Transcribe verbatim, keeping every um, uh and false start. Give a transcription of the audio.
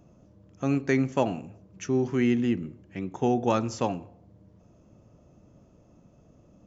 Ng Teng Fong, Choo Hwee Lim and Koh Guan Song